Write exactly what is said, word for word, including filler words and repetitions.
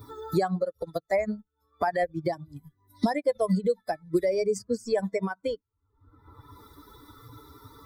yang berkompeten pada bidangnya. Mari kita hidupkan budaya diskusi yang tematik.